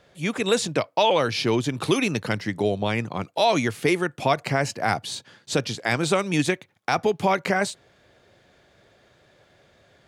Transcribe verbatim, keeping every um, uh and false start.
You can listen to all our shows, including The Country Gold Mine, on all your favorite podcast apps, such as Amazon Music, Apple Podcasts,